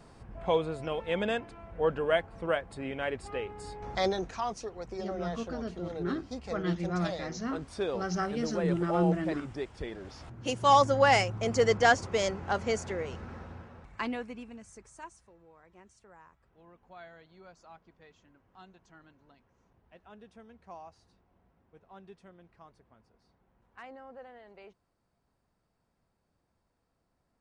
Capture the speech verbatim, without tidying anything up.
poses no imminent or direct threat to the United States. And in concert with the international community, he can be contained until, in the way of all petty dictators, he falls away into the dustbin of history. I know that even a successful war against Iraq will require a U S occupation of undetermined length, at undetermined cost, with undetermined consequences. I know that an invasion